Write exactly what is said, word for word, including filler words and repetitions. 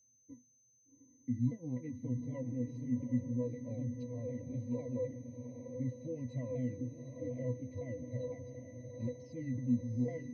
If you're looking for a car that seems to be running on time, it's not right. Before time, and after time pass, and it seems to be right.